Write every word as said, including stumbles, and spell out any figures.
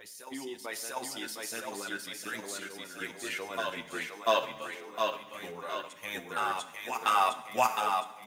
Fueled by Celsius, by Central Energy drinks, the official energy drink of, of, of, Panthers. Wow, wow.